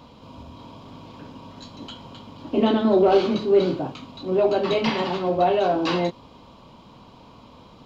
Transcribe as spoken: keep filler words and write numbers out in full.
Inanangugal si Swin pa. Ulo ganda inanangugal.